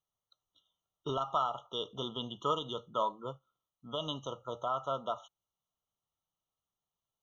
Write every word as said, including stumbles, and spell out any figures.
La parte del venditore di hot dog venne interpretata da